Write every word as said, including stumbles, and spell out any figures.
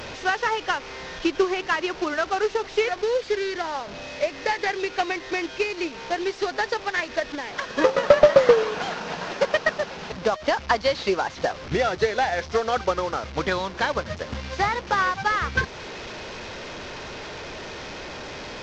विश्वास आहे का की तू हे कार्य पूर्ण करू शकशील? प्रभू श्रीराम, एकदा जर मी कमिटमेंट केली तर मी स्वतःच पण ऐकत नाही. डॉक्टर अजय श्रीवास्तव. मी अजयला ऍस्ट्रोनॉट बनवणार. मोठे होऊन काय बनायचंय? सर बाबा.